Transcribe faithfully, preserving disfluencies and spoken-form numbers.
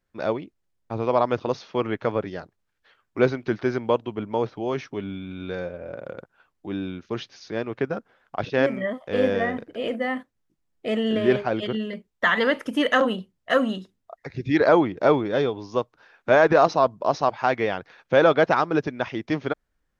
قوي، هتعتبر عملت خلاص فور ريكفري يعني. ولازم تلتزم برضو بالماوث ووش وال والفرشة السنان وكده، ايه عشان ده ايه آه، ده ايه ده ال... اللي يلحق الجر... التعليمات كتير قوي قوي. كتير قوي قوي، ايوه بالظبط. فهي دي اصعب اصعب حاجه يعني. فهي لو جت عملت الناحيتين في